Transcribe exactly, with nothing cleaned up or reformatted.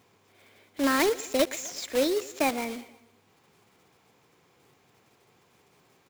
nine six three seven.